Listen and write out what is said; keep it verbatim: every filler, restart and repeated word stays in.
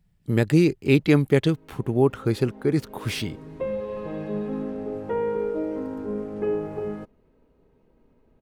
مےٚ گٔیۍ اے ٹی ایم پیٹھٕ پھُٹووٹھ حٲصل کٔرتھ خوشی۔